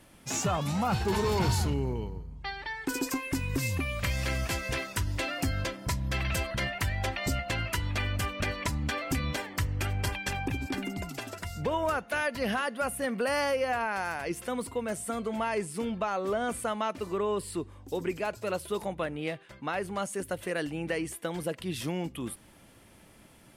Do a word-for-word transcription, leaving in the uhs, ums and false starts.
Mato Grosso. Boa tarde, Rádio Assembleia! Estamos começando mais um Balança Mato Grosso. Obrigado pela sua companhia. Mais uma sexta-feira linda e estamos aqui juntos.